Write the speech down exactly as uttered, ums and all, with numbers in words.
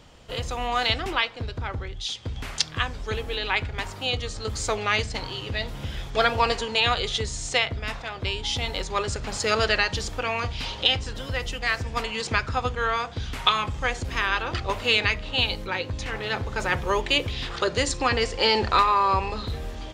It's on, and I'm liking the coverage. I'm really really liking my skin. Just looks so nice and even. What I'm going to do now is just set my foundation as well as the concealer that I just put on. And to do that, you guys, I'm going to use my CoverGirl um, pressed powder. Okay, and I can't like turn it up because I broke it, but this one is in um